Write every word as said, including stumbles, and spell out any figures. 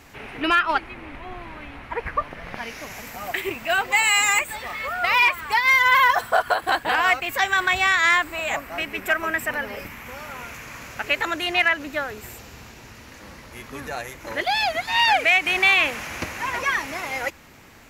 Lumaot. Ariko. Ariko. Go, Bes! Bes, go! Oh, Tisoy, mamaya, ah. Pipicture muna sa Ralby. Pakita mo din ni Ralby Joyce. Dito dyan, ito. Dali, dali! Be, din eh. Ayan, eh.